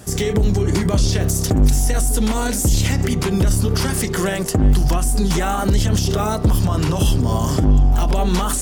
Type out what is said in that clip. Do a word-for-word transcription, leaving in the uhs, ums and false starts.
Umgebung wohl überschätzt. Das erste Mal, dass ich happy bin, dass nur Traffic rankt. Du warst ein Jahr nicht am Start, mach mal nochmal. Aber mach's